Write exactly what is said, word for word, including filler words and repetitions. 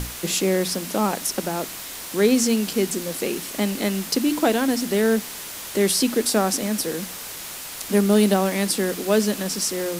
to share some thoughts about raising kids in the faith. And and to be quite honest, their their secret sauce answer, their million dollar answer wasn't necessarily